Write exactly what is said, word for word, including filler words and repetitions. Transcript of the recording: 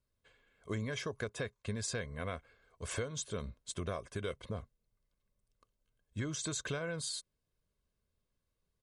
Och inga tjocka täcken i sängarna, och fönstren stod alltid öppna. Eustace Clarence